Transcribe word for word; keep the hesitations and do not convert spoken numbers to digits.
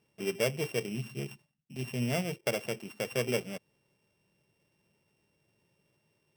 variedad de servicios diseñados para satisfacer las necesidades